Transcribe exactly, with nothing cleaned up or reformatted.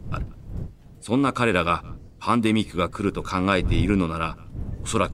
ある。そんな彼らがパンデミックが来ると考えているのなら、おそらく